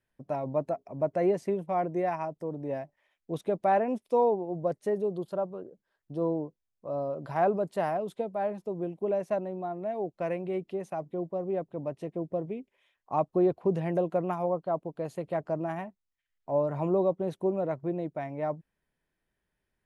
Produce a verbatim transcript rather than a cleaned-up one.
बता बता बताइए, सिर फाड़ दिया, हाथ तोड़ दिया है। उसके पेरेंट्स तो, वो बच्चे जो दूसरा ब- जो अ, घायल बच्चा है, उसके पेरेंट्स तो बिल्कुल ऐसा नहीं मान रहे हैं। वो करेंगे ही केस आपके ऊपर भी, आपके बच्चे के ऊपर भी। आपको ये खुद हैंडल करना होगा कि आपको कैसे क्या करना है, और हम लोग अपने स्कूल में रख भी नहीं पाएंगे। आप